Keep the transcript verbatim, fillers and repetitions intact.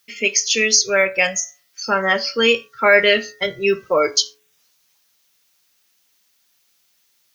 fixtures were against Llanelli, Cardiff and Newport.